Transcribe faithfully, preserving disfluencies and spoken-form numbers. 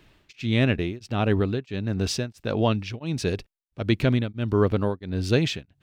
Christianity is not a religion in the sense that one joins it by becoming a member of an organization.